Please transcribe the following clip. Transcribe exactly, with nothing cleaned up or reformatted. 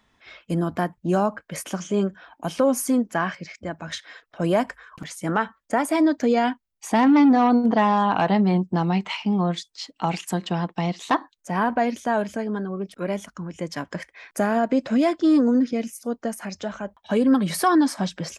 Энэ удаад йог, бяцлаглалын олон улсын заах хэрэгтэй багш Туяаг урьсан юм а. За сайн уу Туяа? Сайн байна Ундраа. Орой минь намайг дахин урьж оролцуулж байгаад баярлалаа. За баярлалаа урилгыг маань үргэлж урайлган хүлээж авдагт. За би Туяагийн өмнөх ярилцлагуудаас харж байхад хоёр мың и девять оноос хойш